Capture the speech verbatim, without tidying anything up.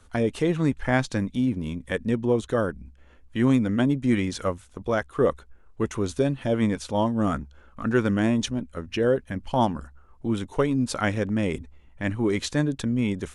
I occasionally passed an evening at Niblo's garden, viewing the many beauties of the Black Crook, which was then having its long run, under the management of Jarrett and Palmer, whose acquaintance I had made, and who extended to me the